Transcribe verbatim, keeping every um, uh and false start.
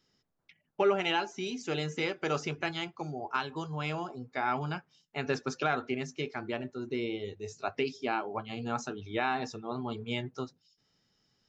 Por lo general sí, suelen ser, pero siempre añaden como algo nuevo en cada una. Entonces, pues claro, tienes que cambiar entonces de, de estrategia o añadir nuevas habilidades o nuevos movimientos.